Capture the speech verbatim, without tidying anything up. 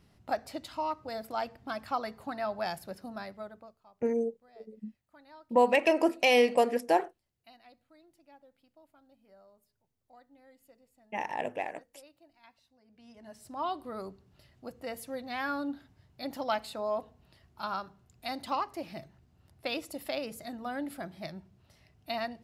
but to talk with, like my colleague Cornel West, with whom I wrote a book called mm. Bread. Cornel ¿Vos ves que el constructor? And I bring together people from the hills, ordinary citizens, claro, claro. that they can actually be in a small group with this renowned intellectual um, and talk to him face to face and learn from him. And